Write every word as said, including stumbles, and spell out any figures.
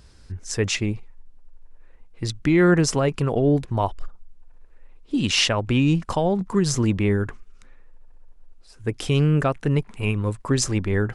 said she. "His beard is like an old mop. He shall be called Grizzly Beard." So the king got the nickname of Grizzly Beard.